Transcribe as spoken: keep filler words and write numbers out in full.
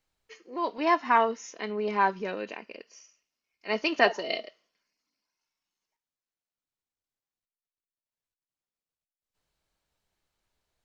Well, we have house and we have Yellow Jackets. And I think that's it.